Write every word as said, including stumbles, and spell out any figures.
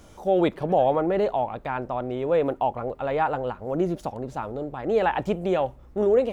โควิดเขาบอกว่ามันไม่ได้ออกอาการตอนนี้เว้ยมันออกระยะหลังๆวันที่สิบสอง สิบสามต้นไปนี่อะไรอาทิตย์เดียวมึงรู้ได้ไง